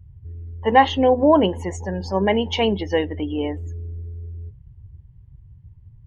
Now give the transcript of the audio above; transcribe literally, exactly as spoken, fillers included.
The national warning system saw many changes over the years.